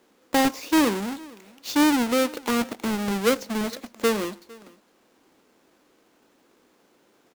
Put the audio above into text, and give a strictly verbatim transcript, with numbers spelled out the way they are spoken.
But here she looked up and witnessed this.